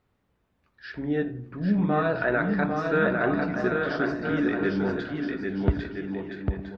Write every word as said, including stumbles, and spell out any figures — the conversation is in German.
Schmier du mal einer Katze antiseptisches Gel in den Mund.